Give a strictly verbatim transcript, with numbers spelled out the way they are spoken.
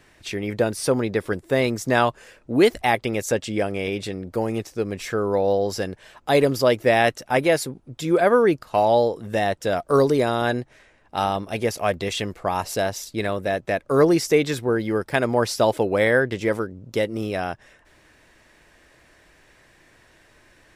And you've done so many different things. Now, with acting at such a young age and going into the mature roles and items like that, I guess, do you ever recall that uh, early on, um, I guess, audition process, you know, that, that early stages where you were kind of more self-aware? Did you ever get any... Uh...